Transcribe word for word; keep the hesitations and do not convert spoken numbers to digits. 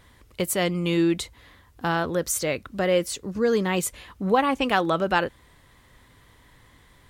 It's a nude uh, lipstick, but it's really nice. What I think I love about it,